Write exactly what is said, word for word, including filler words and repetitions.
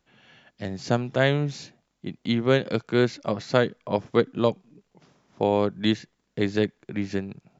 and sometimes it even occurs outside of wedlock for this exact reason